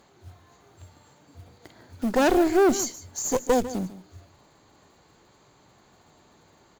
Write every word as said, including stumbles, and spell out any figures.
Горжусь с этим.